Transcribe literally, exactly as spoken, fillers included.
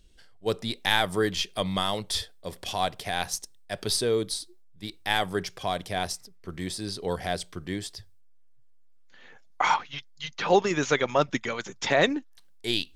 what the average amount of podcast episodes the average podcast produces or has produced? Oh, you, you told me this like a month ago. Is it ten? Eight.